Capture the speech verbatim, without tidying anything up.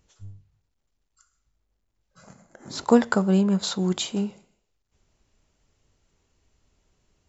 сколько время в случае